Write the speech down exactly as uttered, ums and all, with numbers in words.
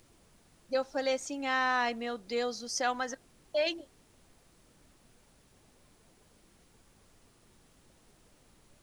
Eu falei assim: "Ai, meu Deus do céu, mas eu tenho".